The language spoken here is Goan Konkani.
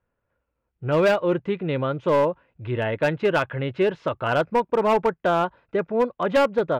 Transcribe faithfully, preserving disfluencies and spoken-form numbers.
नव्या अर्थीक नेमांचो गिरायकांचे राखणेचेर सकारात्मक प्रभाव पडटा तें पळोवन अजाप जाता.